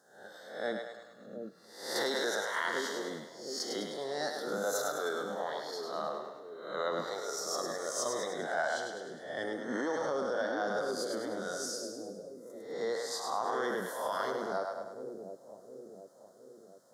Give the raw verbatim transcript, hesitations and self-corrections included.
And he doesn't actually taking it, that's not the point. Um, I would think this is something, something attached. And real code that I had that was doing this, it operated fine without